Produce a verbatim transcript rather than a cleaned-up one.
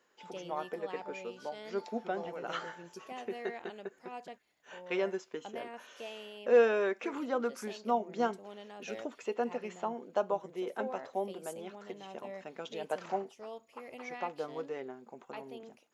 Il faut que je me rappelle de quelque chose. Bon, je coupe, hein, du coup. Voilà. Rien de spécial. Euh, que vous dire de plus? Non, bien. Je trouve que c'est intéressant d'aborder un patron de manière très différente. Enfin, quand je dis un patron, je parle d'un modèle, hein, comprenons-nous bien.